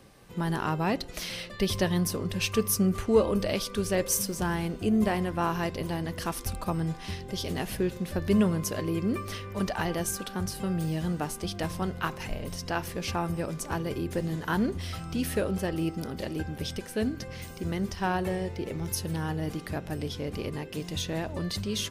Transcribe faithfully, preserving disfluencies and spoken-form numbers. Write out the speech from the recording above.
meine Arbeit, dich darin zu unterstützen, pur und echt du selbst zu sein, in deine Wahrheit, in deine Kraft zu kommen, dich in erfüllten Verbindungen zu erleben und all das zu transformieren, was dich davon abhält. Dafür schauen wir uns alle Ebenen an, die für unser Leben und Erleben wichtig sind. Die mentale, die emotionale, die körperliche, die energetische und die